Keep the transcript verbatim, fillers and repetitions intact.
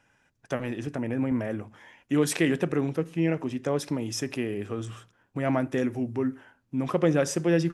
También, eso también es muy melo. Y vos que yo te pregunto aquí una cosita, vos que me dice que sos muy amante del fútbol, ¿nunca pensaste pues así